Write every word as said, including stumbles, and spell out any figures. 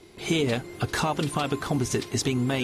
Here, a carbon fibre composite is being made